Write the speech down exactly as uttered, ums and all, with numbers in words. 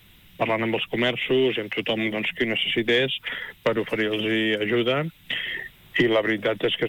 parlant amb els comerços i amb tothom doncs, que ho necessités per oferir-los ajuda. I la veritat és que